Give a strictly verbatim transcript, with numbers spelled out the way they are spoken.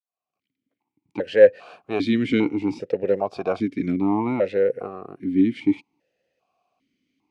Takže věřím, že, že se to bude moci dařit i nadále a že a i vy všichni